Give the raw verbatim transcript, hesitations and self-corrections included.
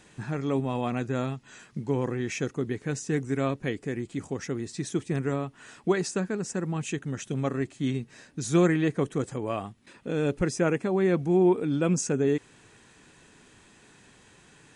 هەر لەو ماوانەدا گۆڕی شەرکۆبیەکە سێکدرا پەیکەرێکی خۆشەویستی سووتێنرا و ئێستاکە لەسەر ماچێک مشتومڕێکی زۆری لێکەوتووەتەوە. پرسیارەکە وەیە بوو لەم سەدەیە